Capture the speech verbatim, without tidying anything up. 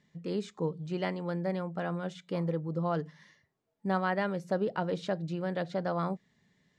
देश को जिला निबंधन एवं परामर्श केंद्र बुधौल नवादा में सभी आवश्यक जीवन रक्षा दवाओं